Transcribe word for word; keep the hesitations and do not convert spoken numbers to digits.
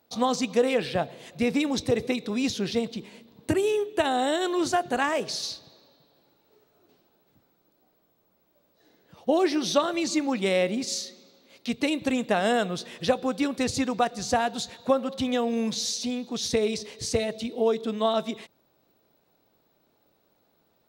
Nós, igreja, devíamos ter feito isso, gente, trinta anos atrás. Hoje os homens e mulheres que têm trinta anos, já podiam ter sido batizados quando tinham uns cinco, seis, sete, oito, nove...